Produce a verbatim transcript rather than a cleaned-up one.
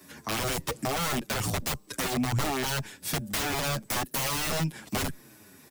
على تأمين الخطط المهمة في الدولة الآن